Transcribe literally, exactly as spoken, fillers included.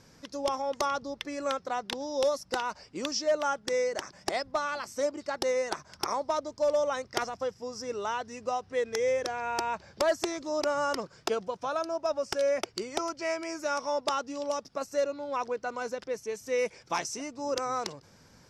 Tu arrombado, pilantra do Oscar. E o geladeira é bala sem brincadeira. Arrombado colou lá em casa, foi fuzilado igual peneira. Vai segurando que eu vou falando pra você. E o James é arrombado e o Lopes parceiro não aguenta, nós é P C C. Vai segurando.